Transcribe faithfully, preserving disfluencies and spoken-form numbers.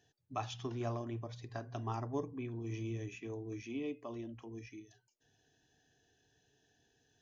Va estudiar a la Universitat de Marburg biologia, geologia i paleontologia.